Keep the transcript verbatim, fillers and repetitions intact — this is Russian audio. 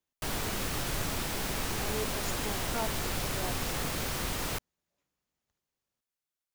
Это что, как это?